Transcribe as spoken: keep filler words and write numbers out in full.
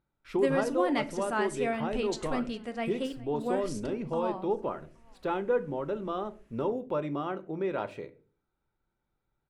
There is one exercise here on page twenty that I hate worst of all. Standard મોડલમાં નવું પરિમાણ ઉમેરાશે.